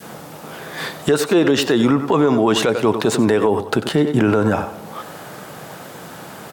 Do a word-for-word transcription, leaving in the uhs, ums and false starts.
예수께서 이르시되 율법에 무엇이라 기록되었으면 내가 어떻게 읽느냐.